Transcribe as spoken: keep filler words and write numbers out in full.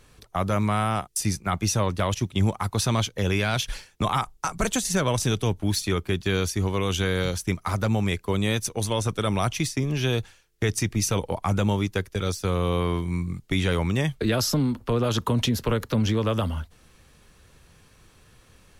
Adama si napísal ďalšiu knihu Ako sa máš, Eliáš. No a, a prečo si sa vlastne do toho pustil, keď si hovoril, že s tým Adamom je koniec? Ozval sa teda mladší syn, že keď si písal o Adamovi, tak teraz uh, píš aj o mne? Ja som povedal, že končím s projektom Život Adama.